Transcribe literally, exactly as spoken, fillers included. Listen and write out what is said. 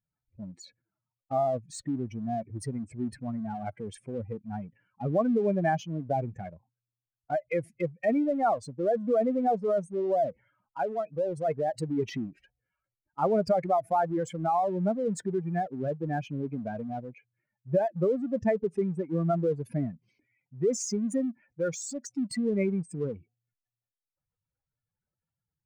points of Scooter Gennett, who's hitting three twenty now after his four-hit night. I want him to win the National League batting title. Uh, if if anything else, if the Reds do anything else the rest of the way, I want goals like that to be achieved. I want to talk about five years from now. Remember when Scooter Gennett led the National League in batting average? That those are the type of things that you remember as a fan. This season, they're sixty-two and eighty-three.